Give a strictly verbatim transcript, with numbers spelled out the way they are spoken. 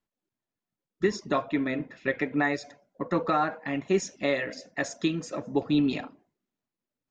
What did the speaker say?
This document recognized Ottokar and his heirs as kings of Bohemia.